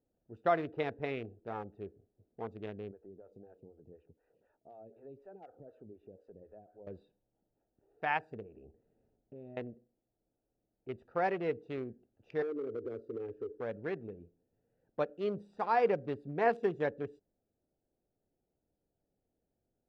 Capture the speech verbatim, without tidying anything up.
we're starting a campaign, Dom, to once again name it the Augusta National Invitational. Uh, and they sent out a press release yesterday that was fascinating. And it's credited to Chairman of Augusta National, Fred Ridley. But inside of this message that they're